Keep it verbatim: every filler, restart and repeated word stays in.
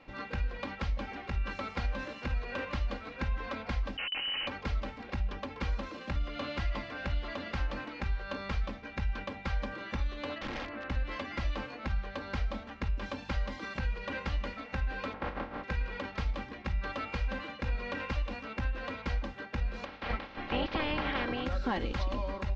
خارجی